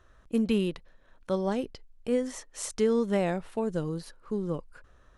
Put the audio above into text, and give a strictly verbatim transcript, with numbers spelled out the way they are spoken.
Indeed, the light is still there for those who look.